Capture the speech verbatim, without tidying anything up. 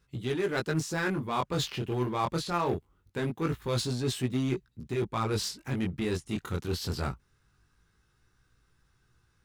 ییٚلہِ رتن سین واپس چتور واپس آو، تٔمۍ کوٚر فٲصلہٕ زِ سُہ دِیہِ دیوپالس امہِ بے عزتی خٲطرٕ سزا۔